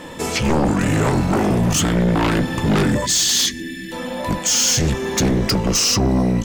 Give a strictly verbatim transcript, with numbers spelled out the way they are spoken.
Fury arose in my place. It seeped into the soul